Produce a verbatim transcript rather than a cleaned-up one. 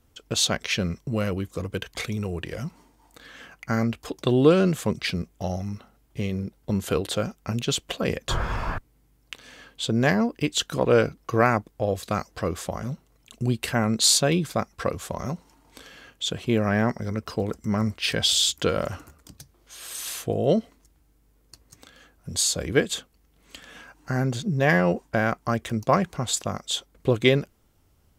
a section where we've got a bit of clean audio and put the learn function on in Unfilter and just play it. So now it's got a grab of that profile. We can save that profile. So here I am, I'm going to call it Manchester four and save it. And now uh, I can bypass that plugin